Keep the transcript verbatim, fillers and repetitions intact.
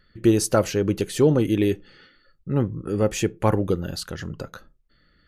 переставшая быть аксиомой или ну, вообще поруганная, скажем так.